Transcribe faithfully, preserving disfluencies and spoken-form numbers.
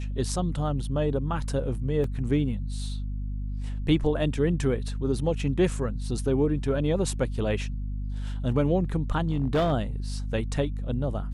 is sometimes made a matter of mere convenience. People enter into it with as much indifference as they would into any other speculation, and when one companion dies, they take another.